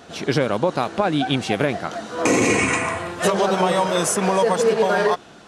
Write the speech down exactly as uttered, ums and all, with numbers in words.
że robota pali im się w rękach. Zawody mają symulować typową